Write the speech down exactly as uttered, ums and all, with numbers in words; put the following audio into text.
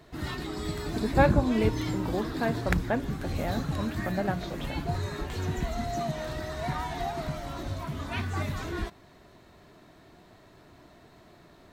Die Bevölkerung lebt zum Großteil vom Fremdenverkehr und von der Landwirtschaft.